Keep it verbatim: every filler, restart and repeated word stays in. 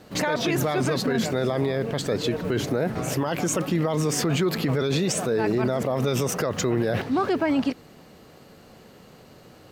Pasztecik bardzo pyszny. pyszny, dla mnie pasztecik pyszny. Smak jest taki bardzo słodziutki, wyrazisty tak, i bardzo naprawdę zaskoczył mnie. Mogę pani kilka...